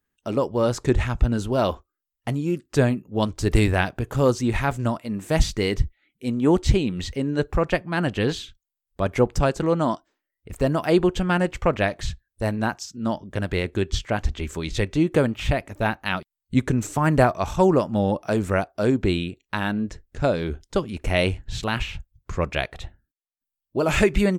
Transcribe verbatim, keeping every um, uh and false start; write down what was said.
a lot worse could happen as well. And you don't want to do that because you have not invested in your teams, in the project managers, by job title or not. If they're not able to manage projects, then that's not going to be a good strategy for you. So do go and check that out. You can find out a whole lot more over at obandco.uk slash project. Well, I hope you